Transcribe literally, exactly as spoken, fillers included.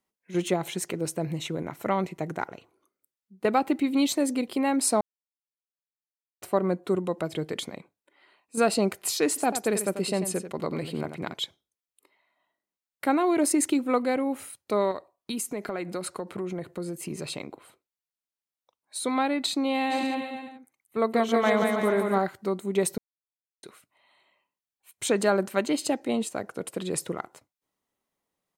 Rzuciła wszystkie dostępne siły na front i tak dalej. Debaty piwniczne z Girkinem są formy turbopatriotycznej. Zasięg trzysta czterysta tysięcy podobnych im napinaczy. Kanały rosyjskich vlogerów to istny kalejdoskop różnych pozycji i zasięgów. Sumarycznie vlogerzy mają w porywach do dwudziestu w przedziale dwadzieścia pięć tak do czterdziestu lat.